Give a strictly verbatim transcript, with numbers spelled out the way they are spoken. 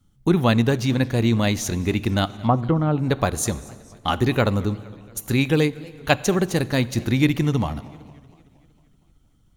ഒരു വനിതാ ജീവനക്കാരിയുമായി ശൃംഗരിക്കുന്ന മക്ഡൊണാൾഡിന്റെ പരസ്യം അതിര് കടന്നതും സ്ത്രീകളെ കച്ചവടച്ചരക്കായി ചിത്രീകരിക്കുന്നതുമാണ്.